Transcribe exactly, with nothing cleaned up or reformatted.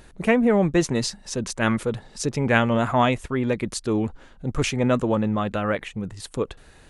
"We came here on business," said Stamford, sitting down on a high three-legged stool and pushing another one in my direction with his foot.